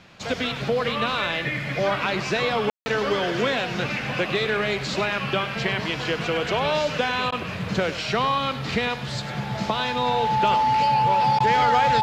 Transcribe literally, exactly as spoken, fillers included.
To beat forty-nine, or Isaiah Rider will win the Gatorade Slam Dunk Championship. So it's all down to Shawn Kemp's final dunk. Well, J R Rider